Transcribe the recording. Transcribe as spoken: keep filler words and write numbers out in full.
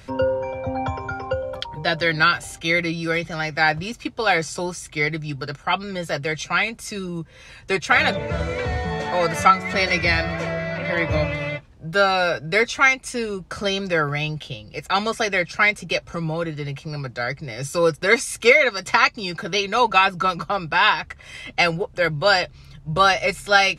that they're not scared of you or anything like that. These people are so scared of you, but the problem is that they're trying to, they're trying to, oh, the song's playing again. Here we go. The, they're trying to claim their ranking. It's almost like they're trying to get promoted in the Kingdom of Darkness. So it's, they're scared of attacking you because they know God's gonna come back and whoop their butt. But it's like,